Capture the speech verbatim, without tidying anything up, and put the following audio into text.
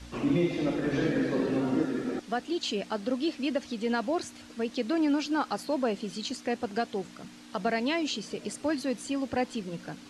В отличие от других видов единоборств, в айкидо не нужна особая физическая подготовка. Обороняющийся использует силу противника.